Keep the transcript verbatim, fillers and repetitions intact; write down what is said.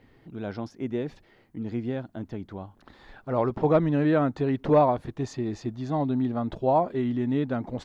de l'agence E D F, Une rivière, un territoire. Alors le programme Une rivière, un territoire a fêté ses, ses dix ans en deux mille vingt-trois et il est né d'un constat